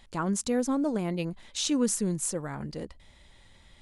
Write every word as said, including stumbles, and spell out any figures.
Downstairs on the landing, she was soon surrounded.